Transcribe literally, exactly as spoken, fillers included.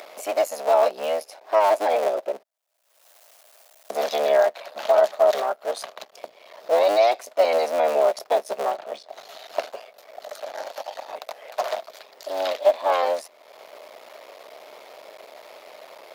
See, this is well used. Oh, it's not even open. The generic watercolor markers. The next bin is my more expensive markers. And it has